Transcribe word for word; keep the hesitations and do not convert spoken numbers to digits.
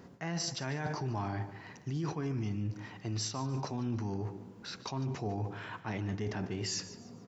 S. Jayakumar, Lee Hui Min, and Song Konpo are in the database.